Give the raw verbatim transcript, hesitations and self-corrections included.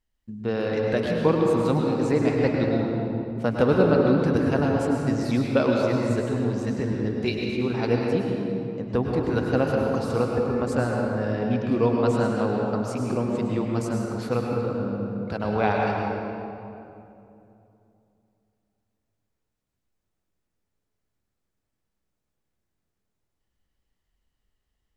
ب... انت اكيد برضه في نظامك الغذائي محتاج دهون. فانت بدل ما الدهون تدخلها مثلا في الزيوت بقى وزيت الزيتون والزيت اللي بتقلي فيه والحاجات دي، انت ممكن تدخلها في المكسرات. تاكل مثلا آه، مية جرام مثلا او خمسين جرام في اليوم مثلا مكسرات متنوعة كده.